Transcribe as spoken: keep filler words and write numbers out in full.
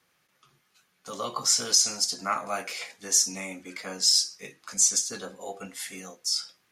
The local citizens did not like this name because it consisted of open fields.